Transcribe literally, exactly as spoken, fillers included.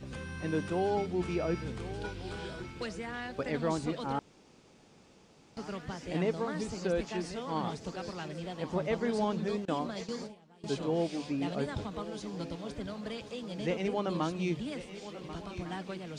and the door will be open. Pues ya for everyone who asks, and everyone who searches asks, and for everyone who knocks, the door will be open. Is there anyone among you